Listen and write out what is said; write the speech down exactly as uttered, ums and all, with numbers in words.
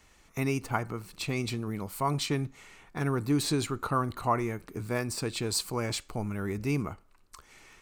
any type of change in renal function, and it reduces recurrent cardiac events such as flash pulmonary edema.